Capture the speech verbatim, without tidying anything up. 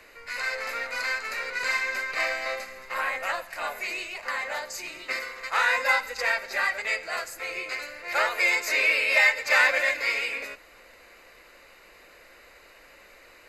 I love coffee, I love tea. I love the jive, the jive, and it loves me. Coffee and tea and the jive and me.